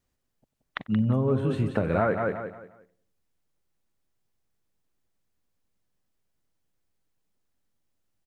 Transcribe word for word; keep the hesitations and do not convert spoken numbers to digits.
No, eso sí está grave.